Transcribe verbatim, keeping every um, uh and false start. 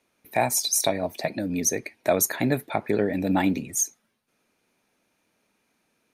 Fast style of techno music that was kind of popular in the nineties.